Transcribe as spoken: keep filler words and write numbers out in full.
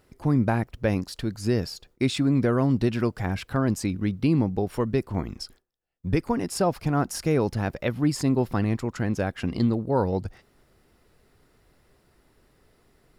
Bitcoin backed banks to exist, issuing their own digital cash currency redeemable for Bitcoins. Bitcoin itself cannot scale to have every single financial transaction in the world